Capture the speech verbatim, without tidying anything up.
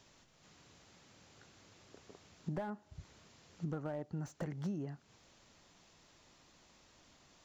Да, бывает ностальгия.